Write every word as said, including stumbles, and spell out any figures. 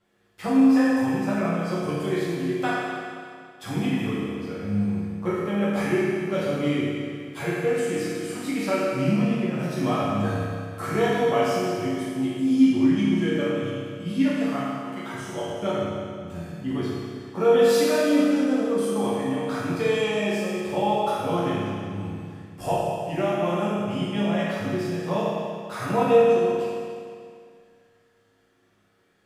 평생 검사를 하면서 그쪽에 있는 일이 딱 정립되어 있는 거잖아요. 음. 그렇기 때문에 발과 저기 발 뺄 수 있을지 솔직히 잘 의문이기는 하지만 네. 그래도 말씀을 드리고 싶은 게 이 논리 구조에 따라 이렇게 가, 갈 수가 없다는 거예요. 네. 이것이. 그러면 시간이 흐르는 걸수록 어때요? 강제성이 더 강화되는 거예요. 음. 법이라고 하는 미명화의 강제성이 더 강화되는 쪽으로